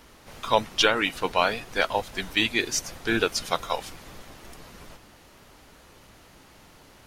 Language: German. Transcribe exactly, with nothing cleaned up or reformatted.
Kommt Jerry vorbei, der auf dem Wege ist, Bilder zu verkaufen.